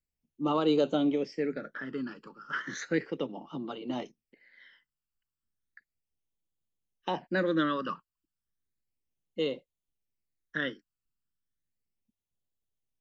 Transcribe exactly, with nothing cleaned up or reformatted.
周りが残業してるから帰れないとか、そういうこともあんまりない。あ、なるほど、なるほど。ええ、はい。